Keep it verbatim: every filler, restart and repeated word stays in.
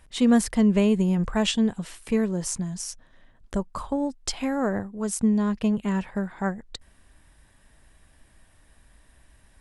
She must convey the impression of fearlessness, though cold terror was knocking at her heart.